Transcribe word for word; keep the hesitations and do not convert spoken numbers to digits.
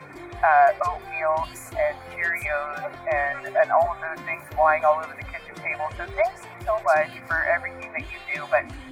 uh, oatmeal and Cheerios and, and all of those things flying all over the kitchen table. So thank you so much for everything that you do. But